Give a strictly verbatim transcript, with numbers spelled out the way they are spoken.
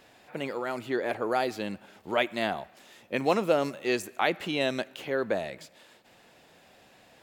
happening around here at Horizon right now. And one of them is I P M care bags.